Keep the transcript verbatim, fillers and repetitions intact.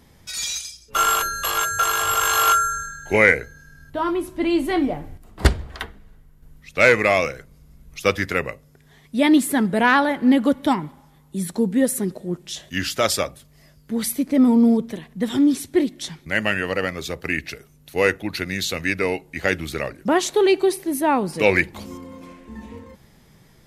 Ko je? Tom iz prizemlja. Šta je, Brale? Šta ti treba? Ja nisam Brale, nego Tom. Izgubio sam kuće. I šta sad? Pustite me unutra, da vam ispričam. Nemam je vremena za priče. Tvoje kuće nisam video i hajdu zdravlje. Baš toliko ste zauzeli? Toliko.